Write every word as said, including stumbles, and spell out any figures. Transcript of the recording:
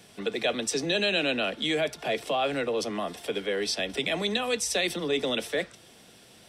But the government says, no, no, no, no, no. You have to pay five hundred dollars a month for the very same thing. And we know it's safe and legal in effect.